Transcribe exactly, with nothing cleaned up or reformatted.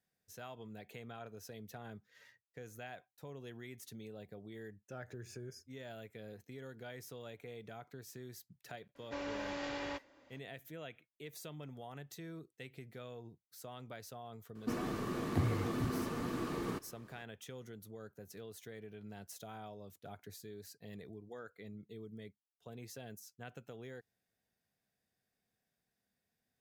this album that came out at the same time, because that totally reads to me like a weird Doctor Seuss. Yeah, like a Theodore Geisel, like a Doctor Seuss type book. Where, and I feel like if someone wanted to, they could go song by song from this album, some kind of children's work that's illustrated in that style of Doctor Seuss, and it would work and it would make plenty sense. Not that the lyric